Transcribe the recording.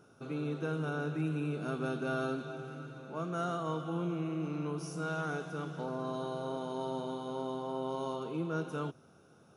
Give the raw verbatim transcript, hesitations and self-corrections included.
بيد هذه أبدا وما أظن الساعة قائمة